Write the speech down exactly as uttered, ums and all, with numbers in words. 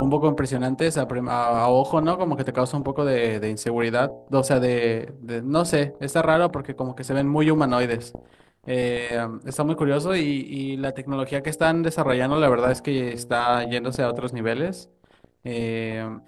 un poco impresionantes a, prim- a- a ojo, ¿no? Como que te causa un poco de, de inseguridad, o sea, de, de- no sé, está raro porque como que se ven muy humanoides. Eh, está muy curioso y, y la tecnología que están desarrollando, la verdad es que está yéndose a otros niveles. Eh,